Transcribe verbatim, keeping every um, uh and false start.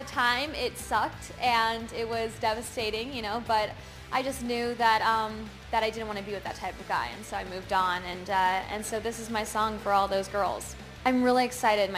At the time, it sucked and it was devastating, you know, but I just knew that um, that I didn't want to be with that type of guy, and so I moved on, and uh, and so this is my song for all those girls. I'm really excited.